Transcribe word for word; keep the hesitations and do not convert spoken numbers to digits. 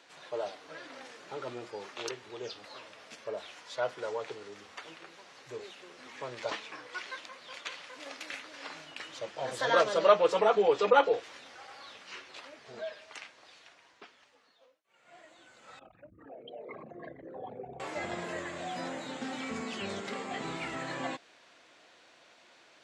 Voilà. An ka min fɔ o de o de voilà saa fila waati min don fɔni ta sabara bɔ sabara bɔ sabara bɔ